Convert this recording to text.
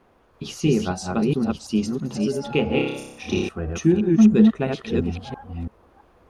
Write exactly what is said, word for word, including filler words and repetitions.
Ich sehe was, was du nicht siehst, und dieses Gehäuse steht vor der Tür und wird gleich klingeln.